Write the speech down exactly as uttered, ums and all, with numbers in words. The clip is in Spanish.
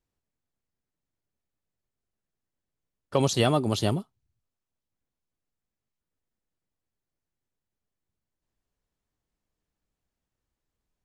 ¿Cómo se llama? ¿Cómo se llama?